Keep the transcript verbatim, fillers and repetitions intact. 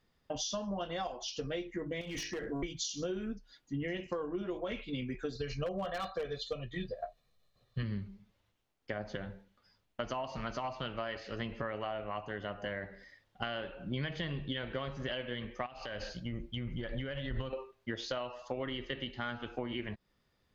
someone else to make your manuscript read smooth, then you're in for a rude awakening, because there's no one out there that's going to do that. Mm-hmm. Gotcha. That's awesome. That's awesome advice, I think, for a lot of authors out there. Uh, you mentioned, you know, going through the editing process. You you you edit your book yourself forty, fifty times before you even